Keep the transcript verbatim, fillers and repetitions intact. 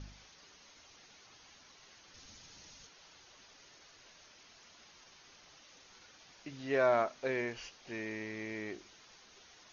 Ya, este...